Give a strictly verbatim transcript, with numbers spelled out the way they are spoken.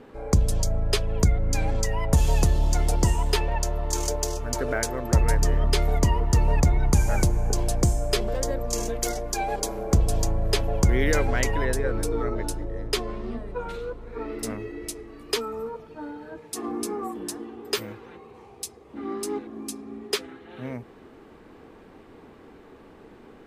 మంచి background blur అయింది. Video mic లేదు కదా, దూరం పెట్టి